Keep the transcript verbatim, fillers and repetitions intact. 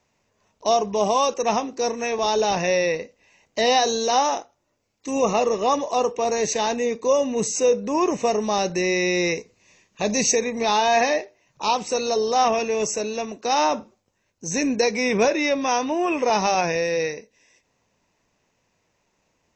और बहुत रहम करने वाला है। ए अल्लाह, तू हर गम और परेशानी को मुझसे दूर फरमा दे। हदीस शरीफ में आया है, आप सल्लल्लाहु अलैहि वसल्लम का जिंदगी भर ये मामूल रहा है